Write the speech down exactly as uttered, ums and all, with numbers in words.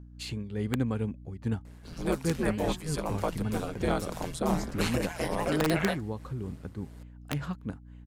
ꯏꯁꯤꯡ ꯂꯩꯕꯅ ꯃꯔꯝ ꯑꯣꯏꯗꯨꯅ ꯅꯦꯁꯅꯦꯜ ꯄꯥꯔꯛꯀꯤ ꯃꯅꯥꯛꯇ ꯂꯩꯕꯒꯤ ꯋꯥꯈꯜꯂꯣꯟ ꯑꯗꯨ ꯑꯩꯍꯥꯛꯅ